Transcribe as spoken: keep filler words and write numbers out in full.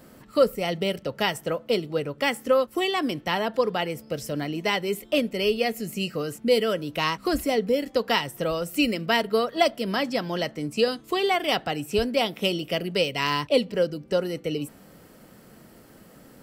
José Alberto Castro, el Güero Castro, fue lamentada por varias personalidades, entre ellas sus hijos, Verónica, José Alberto Castro. Sin embargo, la que más llamó la atención fue la reaparición de Angélica Rivera, el productor de televisión.